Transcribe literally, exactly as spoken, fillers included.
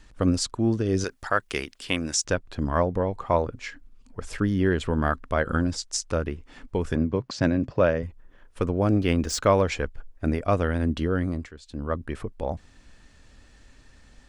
From the school days at Parkgate came the step to Marlborough College, where three years were marked by earnest study, both in books and in play, for the one gained a scholarship and the other an enduring interest in rugby football.